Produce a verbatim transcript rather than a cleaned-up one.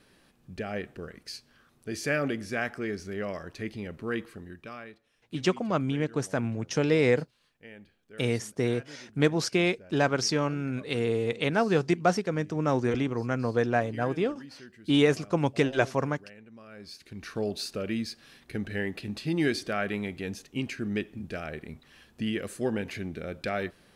diet breaks. They sound exactly as they are, taking a break from your diet. Y yo, como a mí me cuesta mucho leer, este, me busqué la versión eh, en audio, básicamente un audiolibro, una novela en audio, y es como que la forma que... controlled studies comparing continuous dieting against intermittent dieting, the aforementioned uh, diet.